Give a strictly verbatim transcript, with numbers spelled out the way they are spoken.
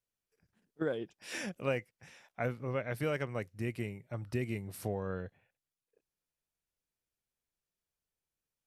Right. Like I I feel like I'm like digging I'm digging for